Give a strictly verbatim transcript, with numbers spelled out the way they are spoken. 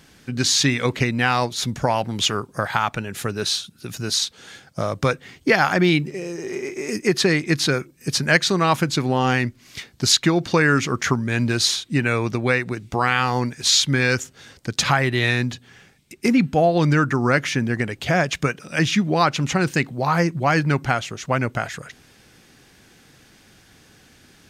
to see, okay, now some problems are, are happening for this, for this. Uh, but yeah, I mean, it, it's a, it's a, it's an excellent offensive line. The skill players are tremendous. You know, the way with Brown, Smith, the tight end, any ball in their direction, they're going to catch. But as you watch, I'm trying to think, why, why no pass rush? Why no pass rush?